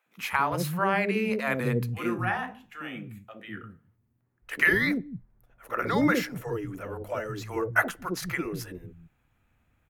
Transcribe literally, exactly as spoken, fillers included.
chalice variety, and it... Would a rat drink a beer? Tiki, I've got a new mission for you that requires your expert skills in